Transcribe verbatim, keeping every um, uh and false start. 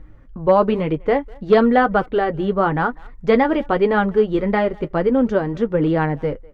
Bobby நடித்த யம்லா பக்லா தீவானா ஜனவரி பதினான்கு, இரண்டாயிரத்து பதினொன்று அன்று வெளியானது.